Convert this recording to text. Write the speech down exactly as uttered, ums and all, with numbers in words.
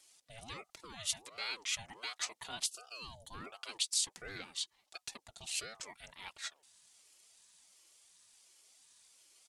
The third prize of the night showed a natural Castelline going against Surprise, the typical soldier in action.